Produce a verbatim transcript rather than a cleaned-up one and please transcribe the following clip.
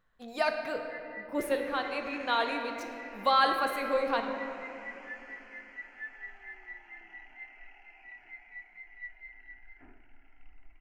ਯੱਕ! ਗੁਸਲਖਾਨੇ ਦੀ ਨਾਲੀ ਵਿੱਚ ਵਾਲ ਫਸੇ ਹੋਏ ਹਨ।